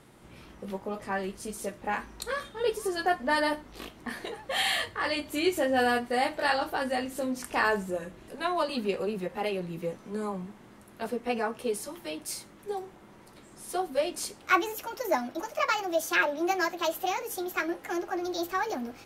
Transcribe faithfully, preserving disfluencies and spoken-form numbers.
Eu vou colocar a Letícia pra... Ah, a Letícia já tá... A Letícia já dá até pra ela fazer a lição de casa. Não, Olivia. Olivia, peraí, Olivia. Não. Ela foi pegar o quê? Sorvete. Não. Sorvete. Aviso de contusão. Enquanto trabalha no vestiário, Linda nota que a estrela do time está mancando quando ninguém está olhando.